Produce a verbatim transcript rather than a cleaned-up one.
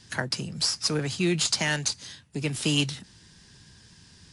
our teams. So we have a huge tent. We can feed